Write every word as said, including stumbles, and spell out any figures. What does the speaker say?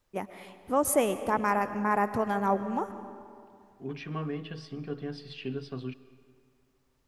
Você tá mara- maratonando alguma? Ultimamente, assim, que eu tenho assistido essas últimas.